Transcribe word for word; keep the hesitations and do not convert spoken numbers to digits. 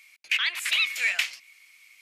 I'm see-through.